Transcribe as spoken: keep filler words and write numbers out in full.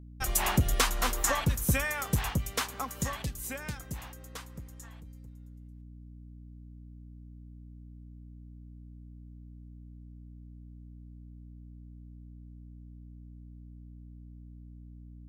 I'm from the town. I'm from the town.